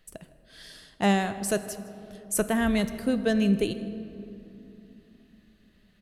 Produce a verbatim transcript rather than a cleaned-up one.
Så att, så att det här med att kubben inte